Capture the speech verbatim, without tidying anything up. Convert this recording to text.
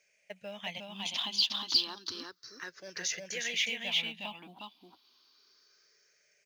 D'abord à l'administration des impôts avant de se diriger vers le barreau.